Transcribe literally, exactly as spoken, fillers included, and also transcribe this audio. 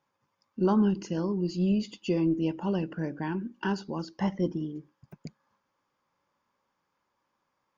Lomotil was used during the Apollo program, as was pethidine.